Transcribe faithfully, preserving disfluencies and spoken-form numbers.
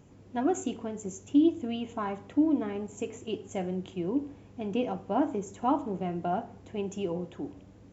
Number sequence is T three five two nine six eight seven Q and date of birth is twelve November twenty O two.